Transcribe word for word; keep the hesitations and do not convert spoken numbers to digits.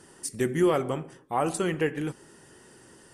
Debut album, also entitled